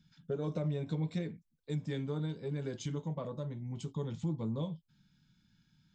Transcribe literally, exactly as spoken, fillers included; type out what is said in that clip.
Pero también como que entiendo en el, en el hecho y lo comparo también mucho con el fútbol, ¿no?